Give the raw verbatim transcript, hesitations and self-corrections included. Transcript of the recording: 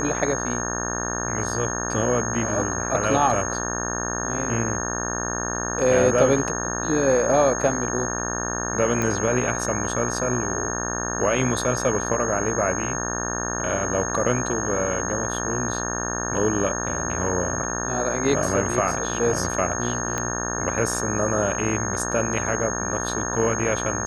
كل حاجة فيه. بالظبط، هو دي أق- الحلاوة أقنعك. بتاعته. مم. مم. آه يعني طب ده انت اه آه، كمل قول. ده بالنسبة لي أحسن مسلسل و... وأي مسلسل بتفرج عليه بعديه. آه لو قارنته بجيم اوف ثرونز بقول لأ، يعني هو لا لا، لا، ما يكسب يكسب ينفعش ما لازم. ينفعش. مم. بحس إن أنا إيه مستني حاجة بنفس القوة دي عشان